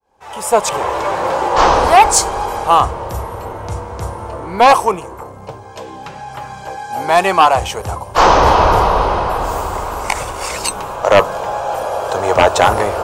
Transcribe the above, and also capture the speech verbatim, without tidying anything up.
कि सच क्या? सच? हाँ, मैं खूनी हूं। मैंने मारा है श्वेता को। और अब तुम ये बात जान गए।